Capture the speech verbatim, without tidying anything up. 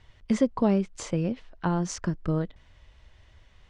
Is it quite safe? Asked Cuthbert.